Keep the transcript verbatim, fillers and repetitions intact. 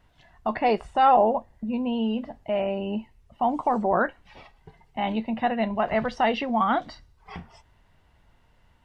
Okay, so you need a foam core board, and you can cut it in whatever size you want.